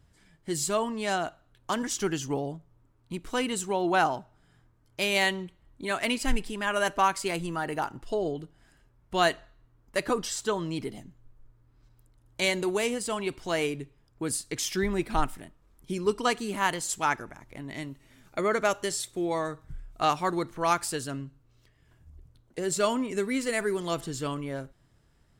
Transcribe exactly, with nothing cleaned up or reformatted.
Hezonja understood his role. He played his role well. And, you know, anytime he came out of that box, yeah, he might have gotten pulled, but the coach still needed him. And the way Hezonja played was extremely confident. He looked like he had his swagger back. And and I wrote about this for uh, Hardwood Paroxysm. Hezonja, the reason everyone loved Hezonja